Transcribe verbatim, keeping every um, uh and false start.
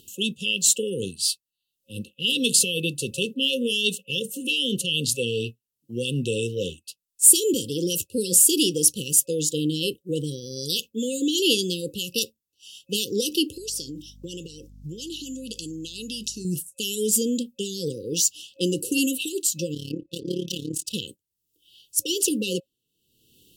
Free Pod Stories. And I'm excited to take my wife out for Valentine's Day one day late. Somebody left Pearl City this past Thursday night with a lot more money in their pocket. That lucky person won about one hundred ninety-two thousand dollars in the Queen of Hearts drawing at Little John's tent. Sponsored by the